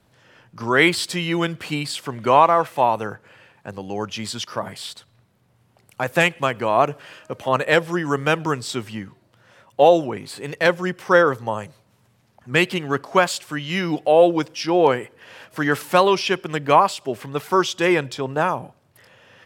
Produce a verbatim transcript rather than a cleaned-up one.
Grace to you and peace from God our Father and the Lord Jesus Christ. I thank my God upon every remembrance of you, always in every prayer of mine, making request for you all with joy, for your fellowship in the gospel from the first day until now,